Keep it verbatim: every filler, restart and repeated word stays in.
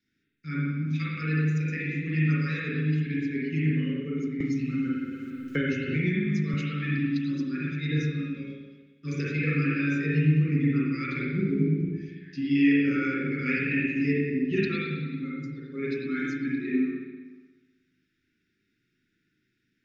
Ähm, ich habe allerdings tatsächlich Folien dabei, die nicht für den Zweck hier gebaut wurden. Deswegen muss ich mal mit springen. Und zwar stammen die nicht aus meiner Feder, sondern auch aus der Feder meiner sehr lieben Kollegin Martha Hugo, die äh, im Bereich N L P involviert hat und bei uns bei Quality Minds mit dem